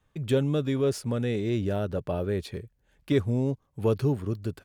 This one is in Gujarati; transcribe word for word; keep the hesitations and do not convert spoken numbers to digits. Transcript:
જન્મદિવસ મને એ યાદ અપાવે છે કે હું વધુ વૃદ્ધ થઈશ.